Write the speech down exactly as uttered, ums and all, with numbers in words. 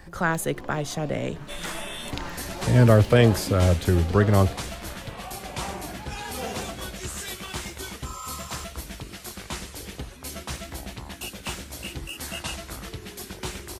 Classic by Sade. And our thanks uh, to Bring It On.